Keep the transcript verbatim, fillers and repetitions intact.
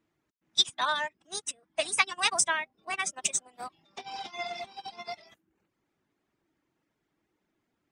Star, me too. Feliz año nuevo, Star. Buenas noches, mundo.